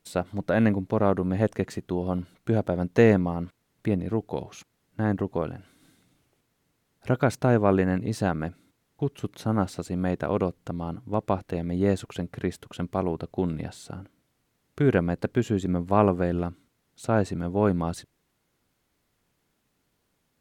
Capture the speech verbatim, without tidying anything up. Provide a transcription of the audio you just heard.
Mutta ennen kuin poraudumme hetkeksi tuohon pyhäpäivän teemaan, pieni rukous. Näin rukoilen. Rakas taivaallinen Isämme, kutsut sanassasi meitä odottamaan vapahtajamme Jeesuksen Kristuksen paluuta kunniassaan. Pyydämme, että pysyisimme valveilla, saisimme voimaa